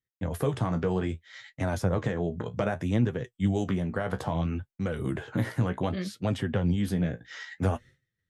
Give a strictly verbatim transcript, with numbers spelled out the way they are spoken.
you know, photon ability. And I said, okay, well, but at the end of it, you will be in graviton mode. Like once, mm. once you're done using it. And they're like,